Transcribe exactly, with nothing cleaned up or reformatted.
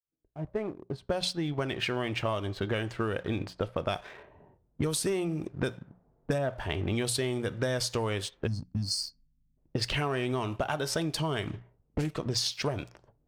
I think especially when it's your own child and so going through it and stuff like that, you're seeing that their pain and you're seeing that their story is is is, is carrying on, but at the same time, they've got this strength